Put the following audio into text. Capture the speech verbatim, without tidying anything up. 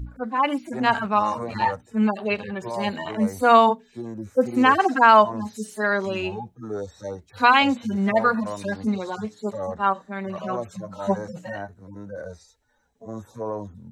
Our bodies have not evolved yet in that way to understand that. And so it's not about necessarily trying to never have stress in your life. It's about learning how to cope with it.